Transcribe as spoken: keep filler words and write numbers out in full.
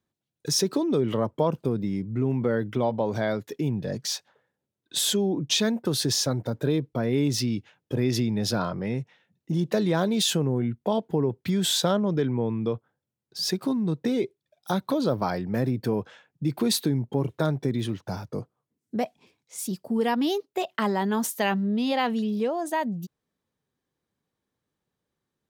Secondo il rapporto di Bloomberg Global Health Index, su centosessantatré paesi presi in esame, gli italiani sono il popolo più sano del mondo. Secondo te, a cosa va il merito di questo importante risultato? Beh, sicuramente alla nostra meravigliosa